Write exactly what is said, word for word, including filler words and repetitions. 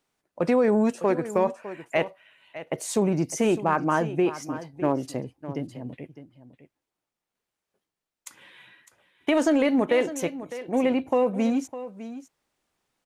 Og det var jo udtrykket for, at, at soliditet var et meget væsentligt nøgletal i den her model. Det var sådan lidt modelteknisk. Nu vil jeg lige prøve at vise,